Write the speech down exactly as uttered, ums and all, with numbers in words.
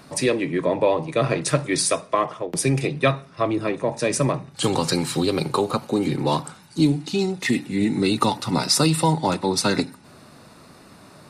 之音粵語廣播，而家係七月十八號星期一，下面係國際新聞。中國政府一名高級官員話，要堅決與美國同埋西方外部勢力